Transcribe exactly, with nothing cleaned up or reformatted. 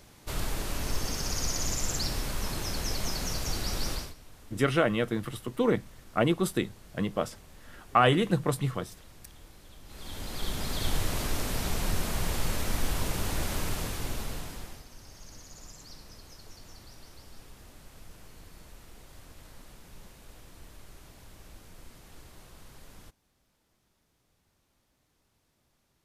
Держание этой инфраструктуры, они кусты, они пас. А элитных просто не хватит.